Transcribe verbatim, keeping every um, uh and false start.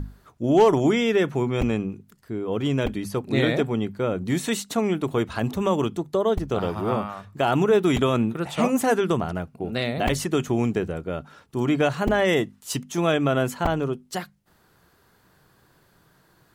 오월 오일에 보면은 그 어린이날도 있었고 네. 이럴 때 보니까 뉴스 시청률도 거의 반토막으로 뚝 떨어지더라고요. 아하. 그러니까 아무래도 이런 그렇죠. 행사들도 많았고 네. 날씨도 좋은 데다가 또 우리가 하나에 집중할 만한 사안으로 쫙